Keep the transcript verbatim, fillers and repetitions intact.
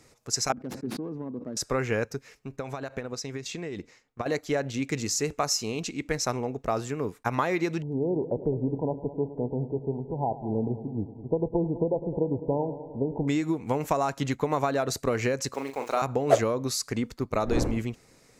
Você sabe que as pessoas vão adotar esse projeto, então vale a pena você investir nele. Vale aqui a dica de ser paciente e pensar no longo prazo de novo. A maioria do dinheiro é perdido quando as pessoas tentam enriquecer muito rápido, lembre-se disso. Então depois de toda essa introdução, vem comigo, vamos falar aqui de como avaliar os projetos e como encontrar bons jogos cripto para dois mil e vinte.